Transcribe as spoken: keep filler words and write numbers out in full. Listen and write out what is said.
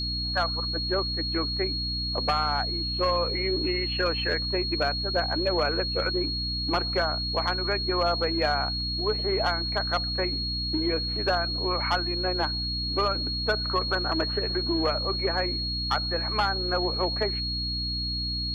ta qurba joogta joogtay baa isoo isoo sheegtay dibaatada anna waa la socday marka waxaan uga jawaabayaa wixii aan ka qabtay iyo sidaan u xalinayna dadkoo dhan ama shacbigu waa og yahay Cabdiraxmaan wuxuu ka